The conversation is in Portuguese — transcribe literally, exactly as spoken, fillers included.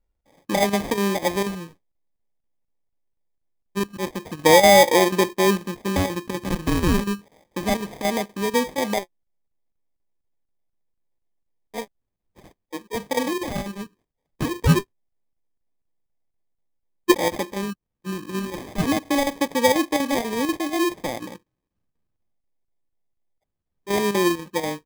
Mas assim, às vezes, se você tiver, ou depois do final do processo, você já me chama aqui, eu vou saber. Eu tô terminando. Essa tem, me chama aqui, né? Se você tiver um pergaminho, você já me chama. Beleza.